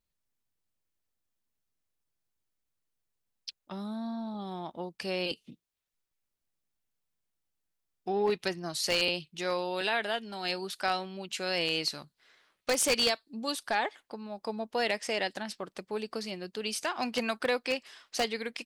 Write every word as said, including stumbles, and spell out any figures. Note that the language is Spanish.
Ah, ok. Uy, pues no sé, yo la verdad no he buscado mucho de eso. Pues sería buscar cómo, cómo poder acceder al transporte público siendo turista, aunque no creo que, o sea, yo creo que